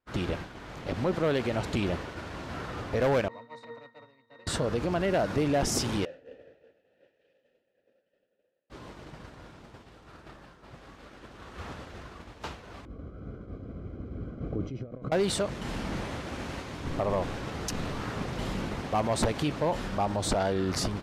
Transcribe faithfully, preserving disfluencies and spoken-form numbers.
tiren. Es muy probable que nos tiren. Pero bueno, vamos a tratar de evitar eso. ¿De qué manera? De la siguiente. Cuchillo arrojadizo. Perdón. Vamos a equipo. Vamos al cinturón.